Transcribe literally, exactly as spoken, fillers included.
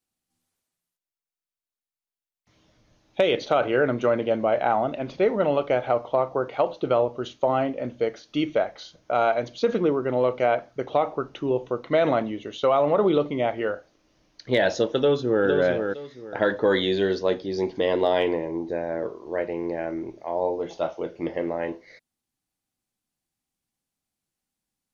Hey, it's Todd here, and I'm joined again by Alan, and today we're going to look at how Clockwork helps developers find and fix defects. Uh, and specifically, we're going to look at the Clockwork tool for command line users. So Alan, what are we looking at here? Yeah, so for those who are, those who are, uh, those who are hardcore users like using command line and uh, writing um, all their stuff with command line,